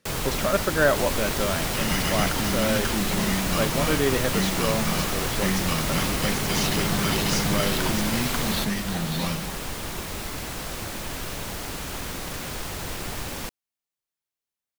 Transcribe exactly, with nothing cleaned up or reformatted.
I was trying to figure out what they're doing. Like, so they wanted you to have a strong sort of Jackson thing to sweep really slowly.